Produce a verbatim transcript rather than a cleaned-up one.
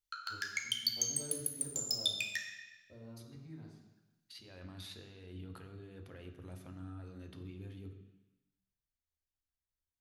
Pues me parece una bicicleta para, para donde quieras. Sí, además eh, yo creo que por ahí, por la zona donde tú vives, yo